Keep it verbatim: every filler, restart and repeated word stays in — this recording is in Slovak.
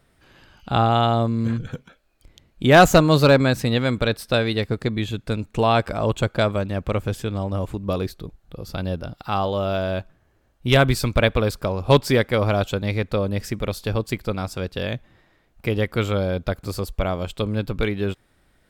Um, ja samozrejme si neviem predstaviť ako keby, že ten tlak a očakávania profesionálneho futbalistu. To sa nedá. Ale ja by som prepleskal hociakého hráča, nech je to, nech si proste hocikto na svete, keď akože takto sa správaš. To mne to príde,